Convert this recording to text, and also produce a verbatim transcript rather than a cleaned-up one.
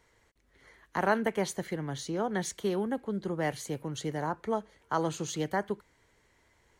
Arran d'aquesta afirmació nasqué una controvèrsia considerable a la societat ucraïnesa.